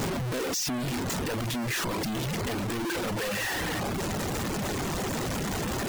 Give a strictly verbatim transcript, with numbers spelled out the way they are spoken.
C W forty and Build-A-Bear.